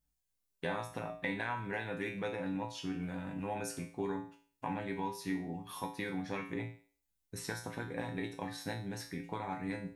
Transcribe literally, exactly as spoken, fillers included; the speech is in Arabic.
يعني اصلا اي نعم ريال مدريد بدأ الماتش بال- ان هو ماسك الكوره وعمال يباصي وخطير ومش عارف ايه، بس يا اسطى فجأة لقيت ارسنال ماسك الكوره على الريال